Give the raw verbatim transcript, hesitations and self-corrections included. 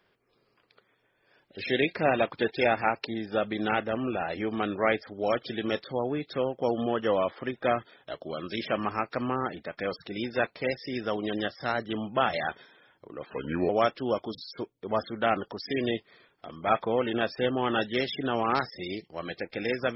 Shirika la kutetea haki za binadamu la Human Rights Watch limetoa wito kwa Umoja wa Afrika ya kuanzisha mahakama itakayosikiliza kesi za unyanyasaji mbaya uliofanyiwa watu wa, kusu, wa Sudan Kusini, ambako linasema wanajeshi na waasi wametekeleza